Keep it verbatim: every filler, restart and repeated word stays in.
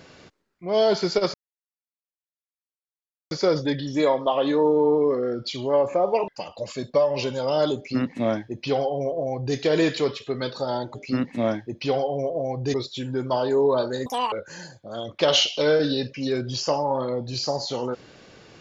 Ouais, c'est ça, c'est ça, se déguiser en Mario, euh, tu vois, enfin avoir, enfin qu'on fait pas en général, et puis, Mm, ouais. et puis en, en- en décalé, tu vois, tu peux mettre un copie, Mm, ouais. et puis en, en, en dé- costume de Mario avec un cache-œil et puis euh, du sang, euh, du sang sur le